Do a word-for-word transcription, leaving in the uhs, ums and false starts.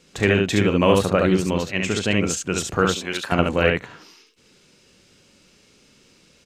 to the most. I thought he was the most interesting. This this person who's kind of like